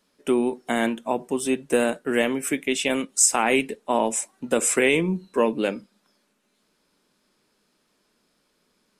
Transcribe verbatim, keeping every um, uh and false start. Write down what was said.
To and opposite the ramification side of the frame problem.